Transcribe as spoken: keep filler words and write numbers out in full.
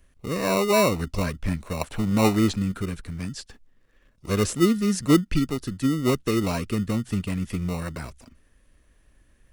"Well, well," replied Pencroft, whom no reasoning could have convinced. "Let us leave these good people to do what they like, and don't think anything more about them."